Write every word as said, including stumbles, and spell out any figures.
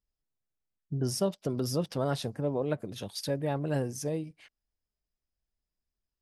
بالظبط بالظبط، ما انا عشان كده بقول لك الشخصيه دي عاملها ازاي.